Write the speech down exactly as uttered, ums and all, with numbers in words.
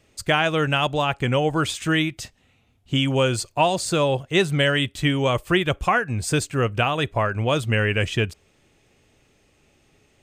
Skyler Knobloch and Overstreet. He was also, is married to uh, Frida Parton, sister of Dolly Parton, was married, I should say.